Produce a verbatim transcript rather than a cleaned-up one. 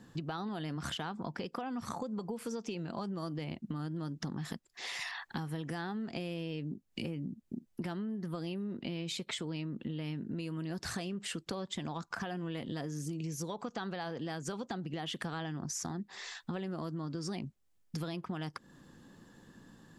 דיברנו עליהם עכשיו, אוקיי? כל הנוכחות בגוף הזאת היא מאוד מאוד מאוד מאוד תומכת. אבל גם, גם דברים שקשורים למיומנויות חיים פשוטות, שנורא קל לנו לזרוק אותם ולעזוב אותם בגלל שקרה לנו אסון, אבל הם מאוד מאוד עוזרים. דברים כמו